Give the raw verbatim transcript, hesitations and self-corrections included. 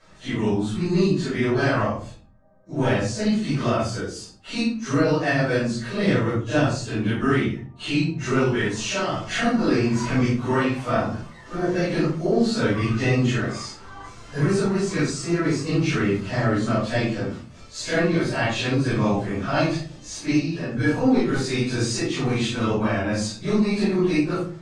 Few rules we need to be aware of. Wear safety glasses. Keep drill air vents clear of dust and debris. Keep drill bits sharp. Trampolines can be great fun, but they can also be dangerous. There is a risk of serious injury if care is not taken. Strenuous actions involving height, speed, and before we proceed to situational awareness, you'll need to complete the